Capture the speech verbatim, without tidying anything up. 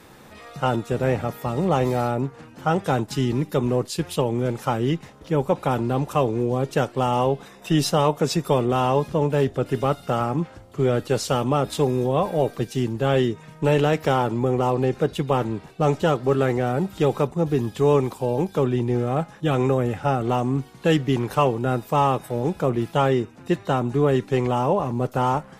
ท่านจะได้รับฟังรายงานทางการจีนกำหนดสิบสองเงื่อนไขเกี่ยวกับการนำเข้างัวจากลาวที่ชาวกสิกรลาวต้องได้ปฏิบัติตามเพื่อจะสามารถส่งงัวออกไปจีนได้ในรายการเมืองลาวในปัจจุบันหลังจากบทรายงานเกี่ยวกับเครื่องบินโดรนของเกาหลีเหนืออย่างน้อยห้าลำได้บินเข้าน่านฟ้าของเกาหลีใต้ติดตามด้วยเพลงลาวอมตะ